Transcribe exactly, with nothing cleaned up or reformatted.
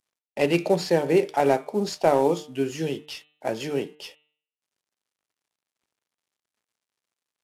Elle est conservée à la Kunsthaus de Zurich, à Zurich.